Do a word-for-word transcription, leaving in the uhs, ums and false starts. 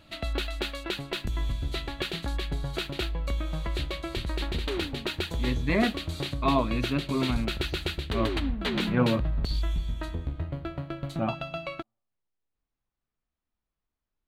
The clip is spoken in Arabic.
يزداد اه يزداد كل ما ينقص. اه يلا صح.